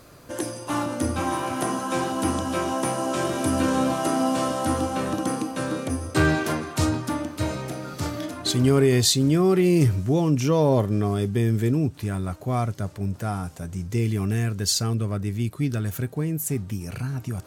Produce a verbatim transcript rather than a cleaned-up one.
Signore e signori, buongiorno e benvenuti alla quarta puntata di Daily On Air The Sound of A D V qui dalle frequenze di Radio